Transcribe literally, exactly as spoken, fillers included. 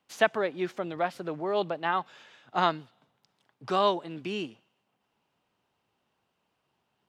separate you from the rest of the world, but now um, go and be.